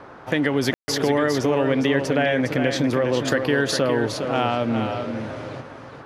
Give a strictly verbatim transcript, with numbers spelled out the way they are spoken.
I think it was a good score. It was a little windier today, and the conditions were a little trickier. So um,